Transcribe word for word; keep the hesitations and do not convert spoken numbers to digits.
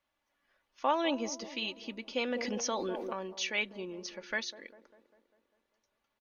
Following his defeat, he became a consultant on trade unions for FirstGroup.